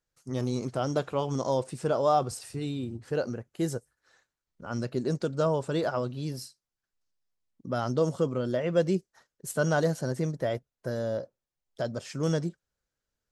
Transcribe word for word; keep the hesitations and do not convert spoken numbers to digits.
يعني انت عندك رغم ان اه في فرق واقعة، بس في فرق مركزة. عندك الانتر ده هو فريق عواجيز، بقى عندهم خبرة اللعيبة دي. استنى عليها سنتين بتاعت آه، بتاعت برشلونة دي.